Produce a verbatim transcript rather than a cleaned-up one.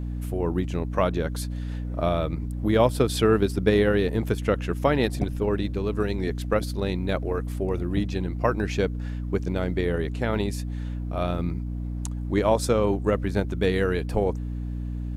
for regional projects. Um, we also serve as the Bay Area Infrastructure Financing Authority, delivering the express lane network for the region in partnership with the nine Bay Area counties. Um, we also represent the Bay Area Toll